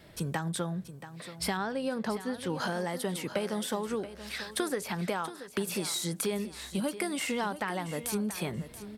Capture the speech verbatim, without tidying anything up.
当中，想要利用投资组合来赚取被动收入。作者强调，比起时间，你会更需要大量的金钱。